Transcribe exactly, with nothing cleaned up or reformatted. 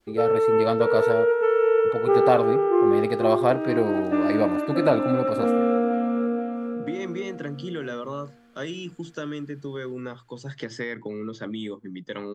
Ya recién llegando a casa un poquito tarde, o mañana hay que trabajar, pero ahí vamos. ¿Tú qué tal? ¿Cómo lo pasaste? Bien, bien, tranquilo, la verdad. Ahí justamente tuve unas cosas que hacer con unos amigos, me invitaron